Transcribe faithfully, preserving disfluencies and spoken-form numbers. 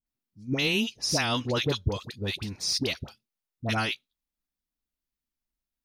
may sound like a book they can skip, and I